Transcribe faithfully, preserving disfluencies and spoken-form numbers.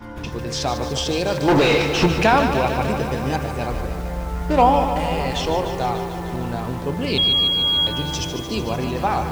del sabato sera, dove sul campo la partita è terminata zero a zero, però è sorta una, un problema. Il giudice sportivo ha rilevato